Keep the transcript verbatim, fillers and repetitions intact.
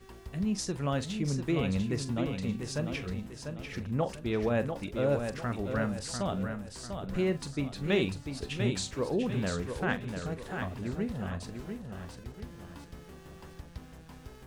Any civilized Any human civilized being in this nineteenth century should not be aware that the Earth travelled round the Sun appeared to be to me such an extraordinary fact that I could hardly realise it.